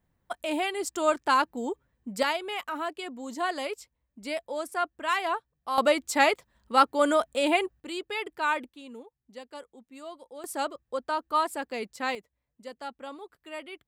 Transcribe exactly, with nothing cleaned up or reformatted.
एहन स्टोर ताकू जाहिमे अहाँकेँ बूझल अछि जे ओसब प्रायः अबैत छथि वा कोनो एहन प्री पेड कार्ड कीनू जकर उपयोग ओसब ओतय कऽ सकैत छथि जतय प्रमुख क्रेडिट